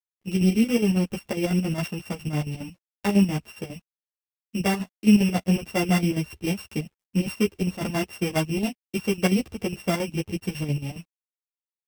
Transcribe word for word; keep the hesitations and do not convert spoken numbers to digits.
генерируемые постоянно нашим сознанием, а инерция. Да, именно эмоциональные всплески несут информацию вовне и создают потенциал для притяжения.